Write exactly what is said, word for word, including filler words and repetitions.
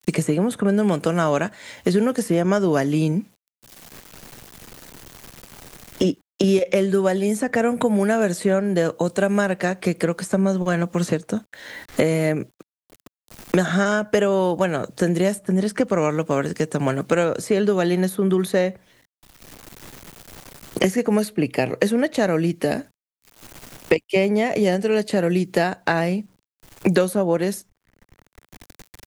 y que seguimos comiendo un montón ahora, es uno que se llama Duvalin. Y, y el Duvalin sacaron como una versión de otra marca que creo que está más bueno, por cierto. Eh, ajá, pero bueno, tendrías, tendrías que probarlo para ver qué tan bueno. Pero sí, el Duvalin es un dulce. Es que, ¿cómo explicarlo? Es una charolita pequeña y adentro de la charolita hay dos sabores